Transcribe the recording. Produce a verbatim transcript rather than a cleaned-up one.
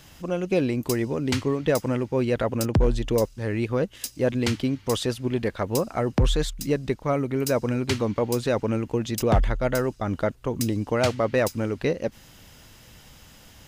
আপোনালোকে লিংক কৰিব লিংক কৰোঁতে আপোনালোকৰ ইয়াত আপোনালোকৰ যেটো হেৰি হয় ইয়াত লিংকিং প্ৰসেস বুলি দেখাব আৰু প্ৰসেস ইয়াত দেখুৱাৰ লগে লগে আপোনালোকে গম পাব যে আপোনালোকৰ যেটো আধাৰ কাৰ্ড আৰু পান কাৰ্ড লিংক কৰাৰ বাবে আপোনালোকে